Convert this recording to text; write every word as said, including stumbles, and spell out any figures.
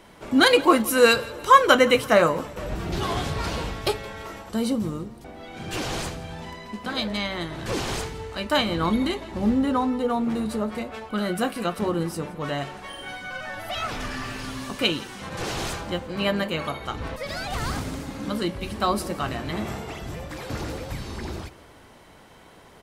何こいつ、パンダ出てきたよ。え、大丈夫？痛いね。あ、痛いね。なんでなんでなんでなんでうちだけ？これね、ザキが通るんですよ、ここで。オッケー。や、やんなきゃよかった。まず一匹倒してからやね。